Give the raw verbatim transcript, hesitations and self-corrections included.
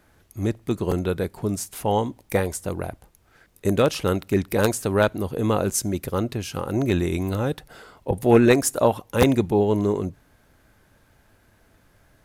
Mitbegründer der Kunstform Gangster-Rap. In Deutschland gilt Gangster-Rap noch immer als migrantische Angelegenheit, obwohl längst auch Eingeborene und